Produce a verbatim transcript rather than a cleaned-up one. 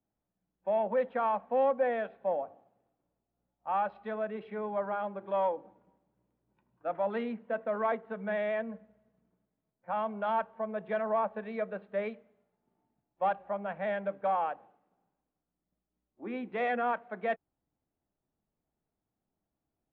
for which our forebears fought, are still at issue around the globe. The belief that the rights of man come not from the generosity of the state, but from the hand of God. We dare not forget